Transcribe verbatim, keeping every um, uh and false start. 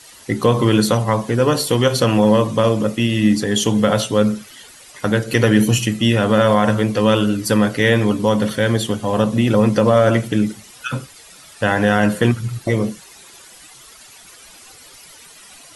الكوكب اللي صفحة وكده. بس وبيحصل مغامرات بقى، ويبقى فيه زي ثقب أسود، حاجات كده بيخش فيها بقى. وعارف انت بقى الزمكان والبعد الخامس والحوارات دي، لو انت بقى ليك في ال... يعني الفيلم هيعجبك.